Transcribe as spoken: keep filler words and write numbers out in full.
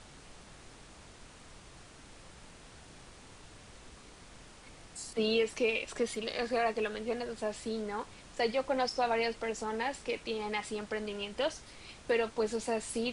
Sí, es que, es que sí, es que ahora que lo mencionas, o sea, sí, ¿no? O sea, yo conozco a varias personas que tienen así emprendimientos, pero pues, o sea, sí